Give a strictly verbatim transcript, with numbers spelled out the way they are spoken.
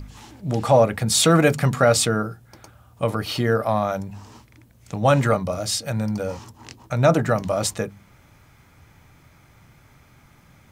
we'll call it a conservative compressor over here on the one drum bus, and then the another drum bus that